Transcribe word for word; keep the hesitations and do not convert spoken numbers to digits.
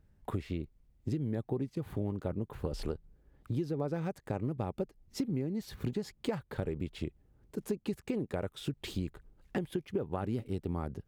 خوشی ز مےٚ کوٚرُے ژےٚ فون کرنُک فٲصلہٕ یہِ وضاحت کرنہٕ باپت ز میٲنس فرجس کیٛاہ خرٲبی چھےٚ تہٕ ژٕ کتھ کٔنۍ کرکھ سُہ ٹھیک۔ امہ سۭتۍ چھ مےٚ واریاہ اعتماد۔